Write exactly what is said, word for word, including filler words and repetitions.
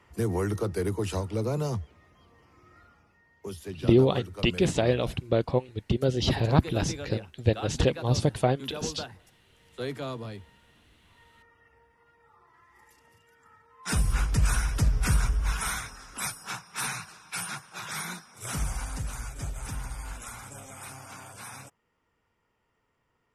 World का तेरे को शौक लगा ना? Leo ein dickes Seil auf dem Balkon, mit dem er sich herablassen kann, wenn das Treppenhaus verqualmt ist.